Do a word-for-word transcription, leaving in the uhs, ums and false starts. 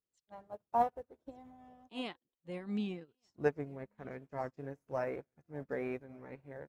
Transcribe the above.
And I look up at the camera. And their muse. Living my kind of androgynous life with my braid and my hair